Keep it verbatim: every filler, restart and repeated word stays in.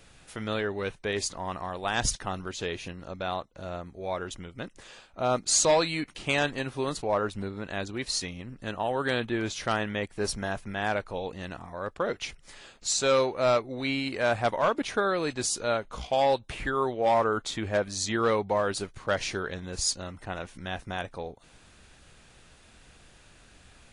familiar with based on our last conversation about um, water's movement. Um, solute can influence water's movement, as we've seen, and all we're going to do is try and make this mathematical in our approach. So uh, we uh, have arbitrarily dis uh, called pure water to have zero bars of pressure in this um, kind of mathematical